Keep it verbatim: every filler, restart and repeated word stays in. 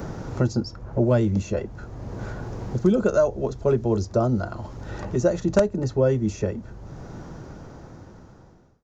for instance, a wavy shape. If we look at that, what Polyboard has done now, it's actually taken this wavy shape